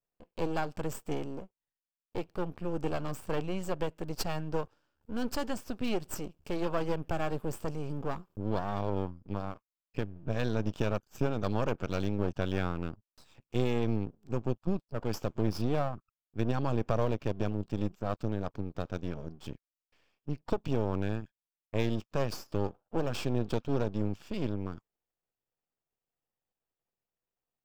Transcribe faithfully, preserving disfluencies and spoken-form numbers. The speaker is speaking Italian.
e le altre stelle. E conclude la nostra Elizabeth dicendo: non c'è da stupirsi che io voglia imparare questa lingua. Wow, ma che bella dichiarazione d'amore per la lingua italiana. E dopo tutta questa poesia veniamo alle parole che abbiamo utilizzato nella puntata di oggi. Il copione è il testo o la sceneggiatura di un film